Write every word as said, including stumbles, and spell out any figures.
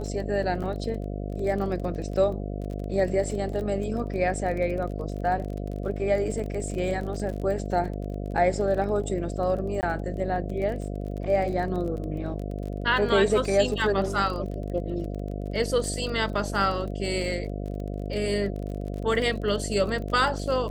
siete de la noche y ella no me contestó. Y al día siguiente me dijo que ya se había ido a acostar, porque ella dice que si ella no se acuesta a eso de las ocho y no está dormida antes de las diez, ella ya no durmió. Ah, porque no, dice eso que sí me ha pasado. Eso sí me ha pasado, que, eh, por ejemplo, si yo me paso